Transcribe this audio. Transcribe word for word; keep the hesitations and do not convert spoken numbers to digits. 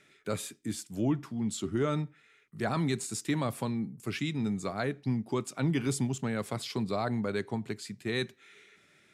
Das ist wohltuend zu hören. Wir haben jetzt das Thema von verschiedenen Seiten kurz angerissen, muss man ja fast schon sagen, bei der Komplexität.